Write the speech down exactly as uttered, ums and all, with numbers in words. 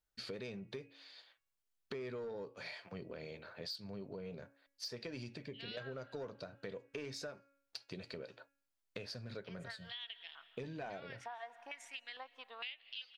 diferente, pero es muy buena, es muy buena. Sé que dijiste que querías una corta, pero esa tienes que verla. Esa es mi recomendación. Esa es larga. Es larga. No, ¿sabes qué? Sí me la quiero ver. Lo